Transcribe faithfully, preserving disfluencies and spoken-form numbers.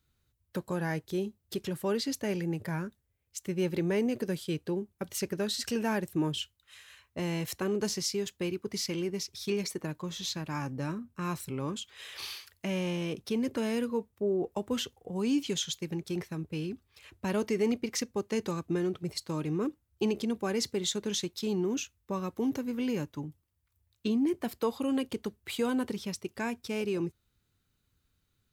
Το κοράκι κυκλοφόρησε στα ελληνικά στη διευρυμένη εκδοχή του από τις εκδόσεις Κλειδάριθμος, ε, φτάνοντας αισίως περίπου τις σελίδες χίλια τετρακόσια σαράντα, άθλος, ε, και είναι το έργο που, όπως ο ίδιος ο Στίβεν Κίνγκ θα πει, παρότι δεν υπήρξε ποτέ το αγαπημένο του μυθιστόρημα, είναι εκείνο που αρέσει περισσότερο σε εκείνους που αγαπούν τα βιβλία του. Είναι ταυτόχρονα και το πιο ανατριχιαστικά κέριο